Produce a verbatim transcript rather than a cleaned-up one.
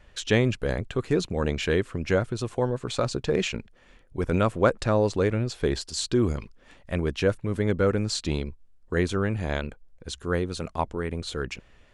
Exchange Bank took his morning shave from Jeff as a form of resuscitation, with enough wet towels laid on his face to stew him, and with Jeff moving about in the steam, razor in hand, as grave as an operating surgeon.